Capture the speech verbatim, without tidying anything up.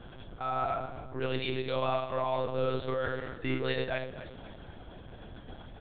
Uh, really need to go out for all of those who are deeply